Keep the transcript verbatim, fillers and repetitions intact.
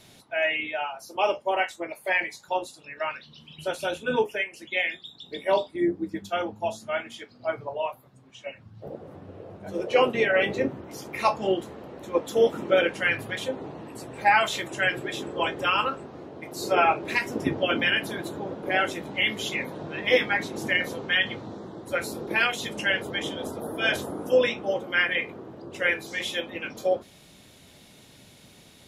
a, uh, some other products where the fan is constantly running. So it's those little things, again, that help you with your total cost of ownership over the life of the machine. So the John Deere engine is coupled to a torque converter transmission. It's a power shift transmission by Dana. It's uh, patented by Manitou. It's called a power shift M shift. The M actually stands for manual. So it's the power shift transmission. It's the first fully automatic transmission in a torque.